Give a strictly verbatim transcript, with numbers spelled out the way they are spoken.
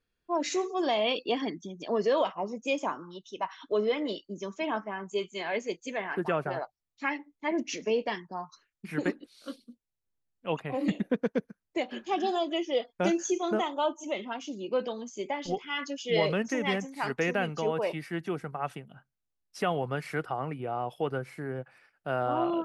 哇，舒芙蕾也很接近，我觉得我还是揭晓谜题吧。我觉得你已经非常非常接近，而且基本上这叫啥？答对了。它它是纸杯蛋糕，纸杯？OK。对，它真的就是跟戚风那蛋糕基本上是一个东西，但是我它就是我们这现在经边纸杯常出力蛋糕其聚会。实就是 muffin 啊，像我们食堂里啊，或者是呃